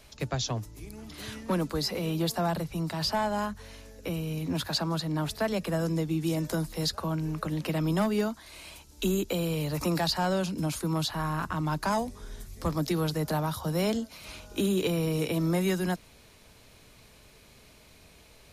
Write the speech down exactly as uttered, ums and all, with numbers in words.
¿Qué pasó? Bueno, pues eh, yo estaba recién casada, eh, nos casamos en Australia, que era donde vivía entonces con, con el que era mi novio, y eh, recién casados nos fuimos a, a Macao por motivos de trabajo de él, y eh, en medio de una